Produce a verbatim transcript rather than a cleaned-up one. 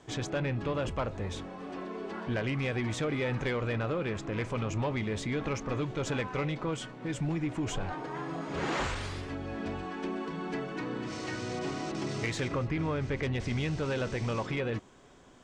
están en todas partes. La línea divisoria entre ordenadores, teléfonos móviles y otros productos electrónicos es muy difusa. Es el continuo empequeñecimiento de la tecnología del